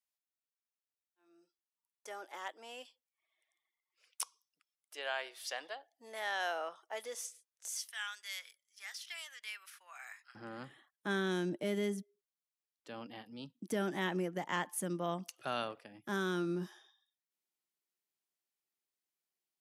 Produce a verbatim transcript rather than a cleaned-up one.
Um, don't at me. Did I send it? No, I just found it yesterday or the day before. Uh-huh. Um, it is. Don't at me. Don't at me. The at symbol. Oh, okay. Um.